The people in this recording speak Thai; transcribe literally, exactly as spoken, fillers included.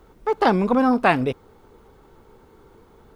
ไม่แต่งมึงก็ไม่ต้องแต่งดิ